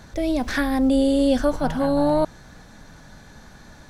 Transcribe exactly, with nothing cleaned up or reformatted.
ตัวเองอย่าพานดีเขาขอโทษ